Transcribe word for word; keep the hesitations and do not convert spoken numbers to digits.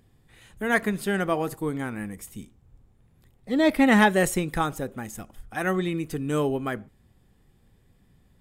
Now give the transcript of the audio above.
They're not concerned about what's going on in N X T. And I kind of have that same concept myself. I don't really need to know what my